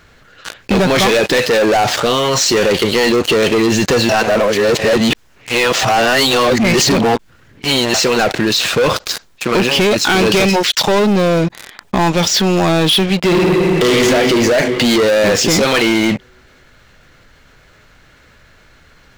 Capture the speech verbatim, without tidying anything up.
Donc moi j'aurais peut-être euh, la France, il y aurait quelqu'un d'autre qui aurait les États-Unis. Alors j'aurais fait la différence. Okay. C'est bon. Et une nation la plus forte. Ok, un Game of Thrones euh, en version euh, jeu vidéo. Exact, exact. Puis euh, okay. C'est ça, moi les...